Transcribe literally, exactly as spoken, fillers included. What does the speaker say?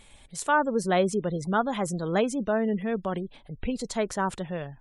His father was lazy, but his mother hasn't a lazy bone in her body, and Peter takes after her.